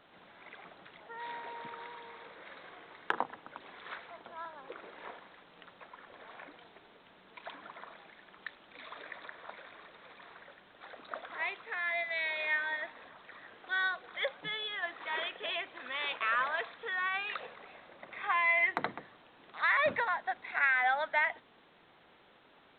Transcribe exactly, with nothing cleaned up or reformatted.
Hi, Todd and Mary Alice. Well, this video is dedicated to Mary Alice today because I got the paddle that